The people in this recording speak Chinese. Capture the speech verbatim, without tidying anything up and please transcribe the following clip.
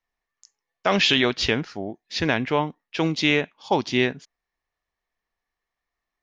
当时由前福、西南庄、中街、后街